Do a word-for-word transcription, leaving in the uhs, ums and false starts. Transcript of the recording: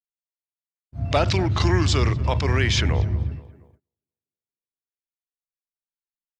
Battle cruiser operational.